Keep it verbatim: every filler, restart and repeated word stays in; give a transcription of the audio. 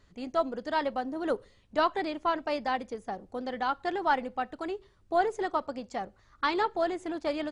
దీంతో మృతురాలి బంధువులు డాక్టర్ ఇర్ఫాన్ పై దాడి చేశారు. కొందరు డాక్టర్లు వారిని పట్టుకుని పోలీసులకు అప్పగించారు. అయినా పోలీసులు చర్యలు